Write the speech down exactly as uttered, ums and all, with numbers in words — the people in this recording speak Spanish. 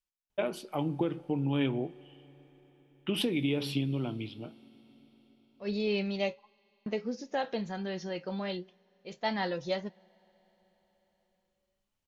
A un cuerpo nuevo, ¿tú seguirías siendo la misma? Oye, mira, te justo estaba pensando eso de cómo el, esta analogía se